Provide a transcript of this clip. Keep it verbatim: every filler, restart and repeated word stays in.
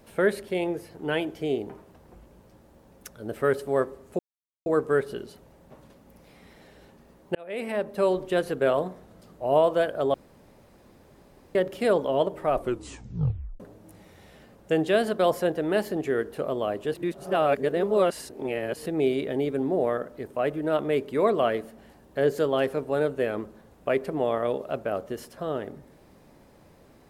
First Kings nineteen, and the first four, four, four verses. Now Ahab told Jezebel all that Elijah had killed all the prophets. Then Jezebel sent a messenger to Elijah, to me, and even more, if I do not make your life as the life of one of them by tomorrow about this time.